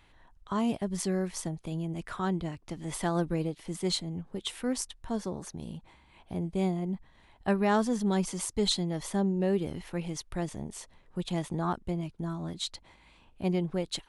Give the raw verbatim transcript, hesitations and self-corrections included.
I observe something in the conduct of the celebrated physician which first puzzles me, and then arouses my suspicion of some motive for his presence which has not been acknowledged, and in which